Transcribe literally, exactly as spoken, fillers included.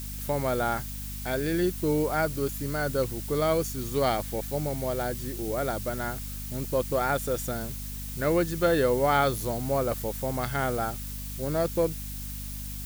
formula alili to ado sima da fukula osizua for formulaji o alabana ntoto asasan na wajiba ya wa zomo la for forma hala una to